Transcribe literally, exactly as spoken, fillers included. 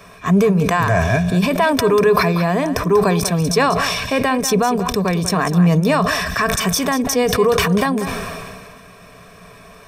안 됩니다. 네. 이 해당 도로를 관리하는 도로관리청이죠. 해당 지방국토관리청 아니면요. 각 자치단체 도로 담당